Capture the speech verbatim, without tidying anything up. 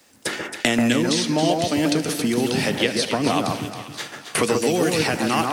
And no small plant of the field had yet sprung up, for the Lord had not